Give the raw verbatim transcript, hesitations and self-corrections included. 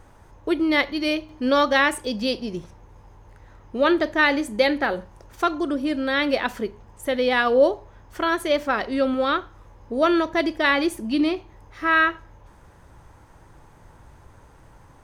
ujunnaje ɗiɗi nogas e jeeɗiɗi wonta kalis dental faggudu hirnange Afrique C D A O franc C F A U E M O A wonno kadi kalis Guinée ha